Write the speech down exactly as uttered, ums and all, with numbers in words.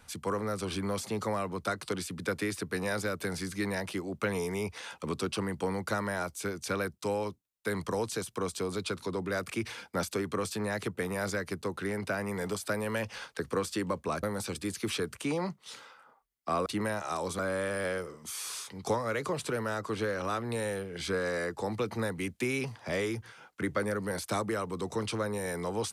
si porovnať so živnostníkom alebo tak, ktorý si pýta tie isté peniaze a ten zisk je nejaký úplne iný, lebo to, čo my ponúkame a celé to, ten proces proste od začiatku do bliadky nás stojí proste nejaké peniaze a keď toho klienta ani nedostaneme, tak proste iba platíme sa vždycky všetkým, ale tíme a ozaj rekonštruujeme akože hlavne, že kompletné byty, hej, prípadne robíme stavby alebo dokončovanie novostavby